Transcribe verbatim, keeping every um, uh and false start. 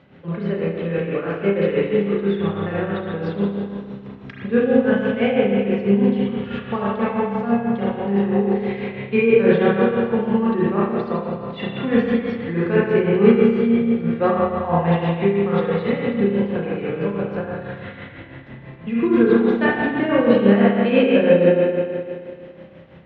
En plus, avec euh, le bracelet, bah, j'avais fait une photo sur Instagram de toute façon de mon bracelet, et c'est bon qui coûte, je crois, quarante-cinq ou quarante euros. Et euh, j'ai un code promo de vingt pour cent sur tout le site. Le code c'est Noétie vingt en majuscule. Enfin, j'avais jamais fait de compte avec des gens comme ça. Du coup, je trouve ça hyper original et euh,